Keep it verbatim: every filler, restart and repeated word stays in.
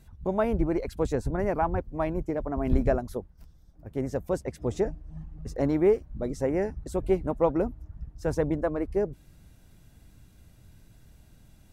pemain diberi exposure. Sebenarnya ramai pemain ni tidak pernah main liga langsung. Okay, this is the first exposure. It's anyway, bagi saya, it's okay, no problem. So, saya bintang mereka.